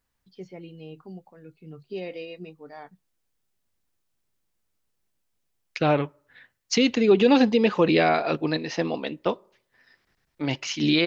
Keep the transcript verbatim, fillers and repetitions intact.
y que se alinee como con lo que uno quiere mejorar. Claro. Sí, te digo, yo no sentí mejoría alguna en ese momento. Me exilié